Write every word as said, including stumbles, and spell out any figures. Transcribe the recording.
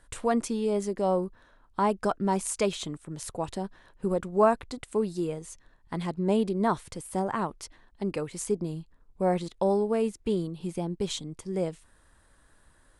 Twenty years ago, I got my station from a squatter who had worked it for years and had made enough to sell out and go to Sydney, where it had always been his ambition to live.